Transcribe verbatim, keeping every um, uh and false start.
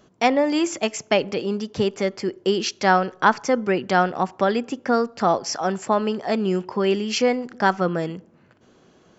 analysts expect the indicator to edge down after breakdown of political talks on forming a new coalition government